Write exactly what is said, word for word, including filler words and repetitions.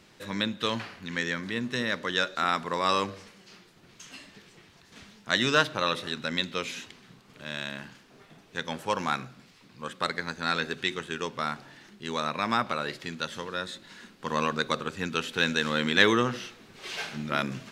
Fomento y Medio Ambiente apoya, ha aprobado ayudas para los ayuntamientos eh, que conforman los parques nacionales de Picos de Europa y Guadarrama para distintas obras por valor de cuatrocientos treinta y nueve mil euros. Tendrán